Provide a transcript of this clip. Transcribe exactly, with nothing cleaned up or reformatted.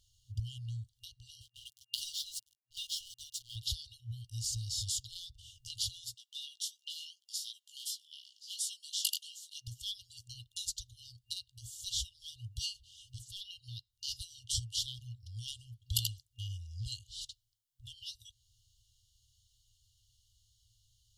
brand new upload notifications, make sure you go to my channel where it says subscribe and choose the bell to all instead of pressing all. Also, make sure you don't forget to follow me on Instagram at Official Model B and follow my other YouTube channel, Model B Unleashed.